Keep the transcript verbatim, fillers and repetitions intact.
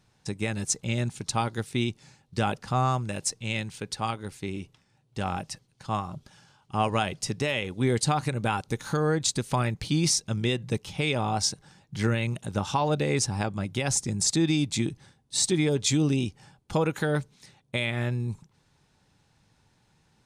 Again, it's ann photography dot com. That's ann photography dot com. All right, today we are talking about the courage to find peace amid the chaos during the holidays. I have my guest in studio, Ju- studio Julie Podaker, and